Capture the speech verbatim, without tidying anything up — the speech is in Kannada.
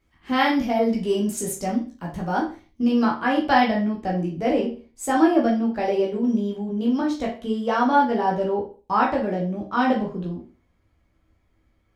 ಹ್ಯಾಂಡ್‌ಹೆಲ್ಡ್ ಗೇಮ್ ಸಿಸ್ಟಮ್ ಅಥವಾ ನಿಮ್ಮ ಐಪ್ಯಾಡ್ ಅನ್ನು ತಂದಿದ್ದರೆ, ಸಮಯವನ್ನು ಕಳೆಯಲು ನೀವು ನಿಮ್ಮಷ್ಟಕ್ಕೇ ಯಾವಾಗಲಾದರೋ ಆಟಗಳನ್ನು ಆಡಬಹುದು.